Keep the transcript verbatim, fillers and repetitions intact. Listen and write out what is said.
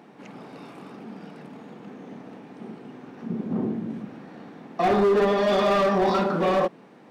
Allahu Akbar.